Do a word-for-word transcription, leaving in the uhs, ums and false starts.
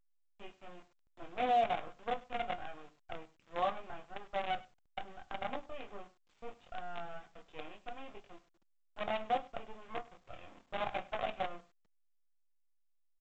taking the men, I was looking, and I was, I was drawing my ruler. And, and honestly, it was such a, a journey for me, because when I looked, I didn't look the same. So I felt like I was